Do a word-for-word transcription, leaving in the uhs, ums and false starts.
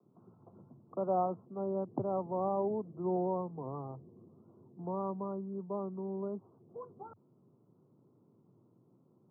Красная трава у дома. Мама ебанулась.